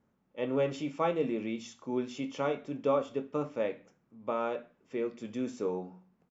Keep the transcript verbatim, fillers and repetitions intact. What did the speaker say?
And when she finally reached school she tried to dodge the prefect but failed to do so.